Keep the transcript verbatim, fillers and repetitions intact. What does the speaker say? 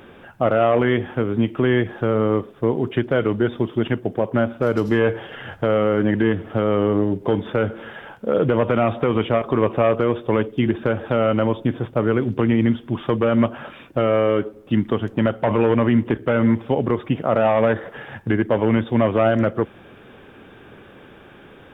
Areály vznikly v určité době, jsou skutečně poplatné v té době, někdy konce devatenáctého začátku dvacátého století, kdy se nemocnice stavěly úplně jiným způsobem, tímto řekněme pavilonovým typem v obrovských areálech, kdy ty pavilony jsou navzájem nepropojeny.